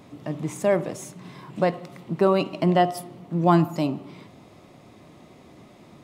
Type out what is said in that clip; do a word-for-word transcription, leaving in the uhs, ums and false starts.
a disservice. But going, and that's one thing.